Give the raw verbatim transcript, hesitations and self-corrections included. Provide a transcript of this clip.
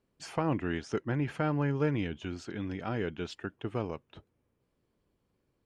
these foundries that many family lineages in the Aya district developed.